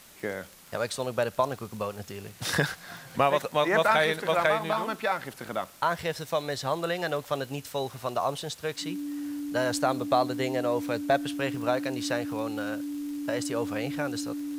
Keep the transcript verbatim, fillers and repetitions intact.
Uh... Ja, maar ik stond ook bij de pannenkoekenboot natuurlijk. Maar wat, wat, wat, ga je, wat ga je nu Waarom doen? heb je aangifte gedaan? Aangifte van mishandeling en ook van het niet volgen van de ambtsinstructie. Daar staan bepaalde dingen over het pepperspray gebruik en die zijn gewoon, uh, daar is die overheen gegaan. Dus dat